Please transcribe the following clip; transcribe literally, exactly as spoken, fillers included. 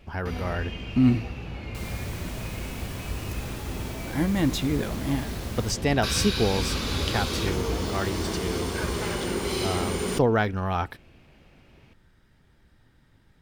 high regard. Mm. Iron Man two, though, man. But the standout sequels, Cap two, Guardians two, um, Thor Ragnarok.